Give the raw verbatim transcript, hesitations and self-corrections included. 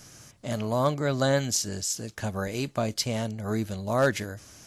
and longer lenses that cover eight by ten or even larger